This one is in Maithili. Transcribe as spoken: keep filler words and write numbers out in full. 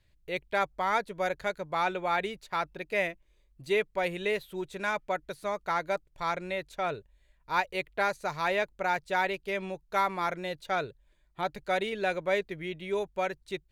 एकटा पाँच बरखक बालवाड़ी छात्रकेँ, जे पहिने सूचना पट्टसँ कागत फाड़ने छल आ एकटा सहायक प्राचार्यकेँ मुक्का मारने छल, हथकड़ी लगबैत वीडियो पर चित्रित कयल गेल अछि।